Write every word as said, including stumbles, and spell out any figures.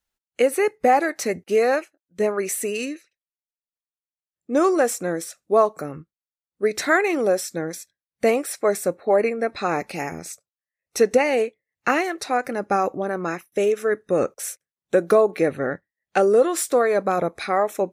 Is it better to give than receive? New listeners, welcome. Returning listeners, thanks for supporting the podcast. Today, I am talking about one of my favorite books, The Go-Giver, a little story about a powerful